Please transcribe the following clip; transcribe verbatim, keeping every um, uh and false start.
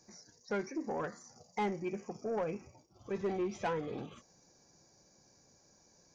Trojan Horse, and Beautiful Boy were the new signings.